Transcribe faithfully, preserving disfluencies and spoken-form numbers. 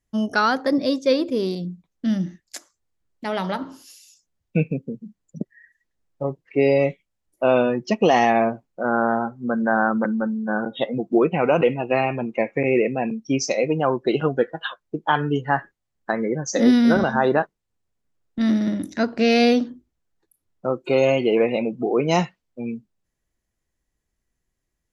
Không có tính ý chí thì ừ, đau lòng lắm. Ok. Ờ, chắc là ờ, mình ờ, mình mình ờ, hẹn một buổi nào đó để mà ra mình cà phê để mình chia sẻ với nhau kỹ hơn về cách học tiếng Anh đi ha. Bạn nghĩ là sẽ rất là Ừ, hay đó. ừ, ok. Ok, vậy vậy hẹn một buổi nhé. Ừ.